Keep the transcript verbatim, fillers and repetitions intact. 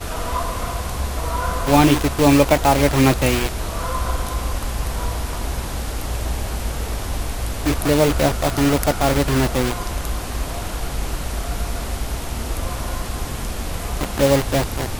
One eighty two हम लोग का टारगेट होना चाहिए। इस लेवल के आसपास हम लोग का टारगेट होना चाहिए। इस लेवल के आसपास